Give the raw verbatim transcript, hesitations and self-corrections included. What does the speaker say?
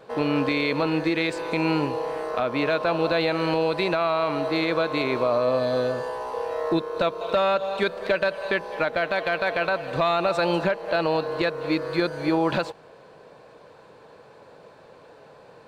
कुन्दे मन्दिरेऽस्मिन् अविरतमुदयन्मोदिनां देवदेवा उत्तप्तात्युत्कटत्विट्प्रकटकटकटध्वानसङ्घट्टनोद्यद्विद्युद्व्यूढस्